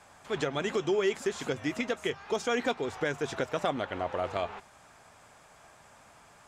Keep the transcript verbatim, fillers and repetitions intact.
Germany को दो एक से शिकस्त दी थी, जबकि कोस्टा रिका को स्पेन से शिकस्त का सामना करना पड़ा था।